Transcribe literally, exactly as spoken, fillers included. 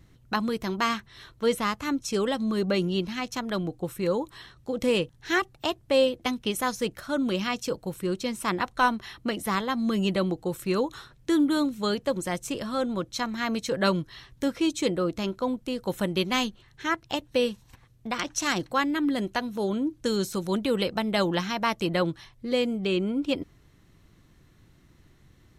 ba mươi tháng ba với giá tham chiếu là mười bảy nghìn hai trăm đồng một cổ phiếu. Cụ thể, hát ét pê đăng ký giao dịch hơn mười hai triệu cổ phiếu trên sàn Upcom, mệnh giá là mười nghìn đồng một cổ phiếu, tương đương với tổng giá trị hơn một trăm hai mươi triệu đồng. Từ khi chuyển đổi thành công ty cổ phần đến nay, hát ét pê đã trải qua năm lần tăng vốn từ số vốn điều lệ ban đầu là hai mươi ba tỷ đồng lên đến hiện